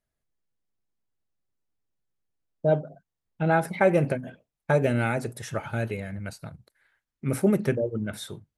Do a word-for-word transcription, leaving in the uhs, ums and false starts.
طب انا في حاجه انت حاجه انا عايزك تشرحها لي، يعني مثلا مفهوم التداول نفسه.